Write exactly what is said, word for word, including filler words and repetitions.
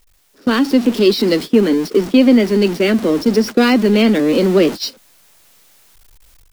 Classification of humans is given as an example to describe the manner in which